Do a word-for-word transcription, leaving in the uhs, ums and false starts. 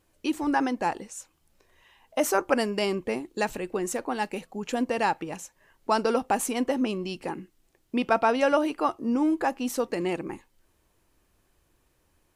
y fundamentales. Es sorprendente la frecuencia con la que escucho en terapias cuando los pacientes me indican: mi papá biológico nunca quiso tenerme.